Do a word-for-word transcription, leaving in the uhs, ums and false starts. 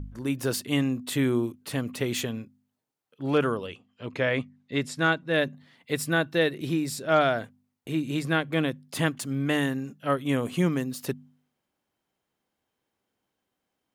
leads us into temptation, literally. Okay, it's not that it's not that he's uh, he he's not going to tempt men or you know humans to